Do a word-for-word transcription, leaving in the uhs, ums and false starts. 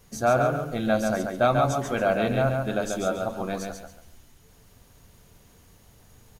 Aterrizaron en la Saitama Super Arena de la ciudad japonesa.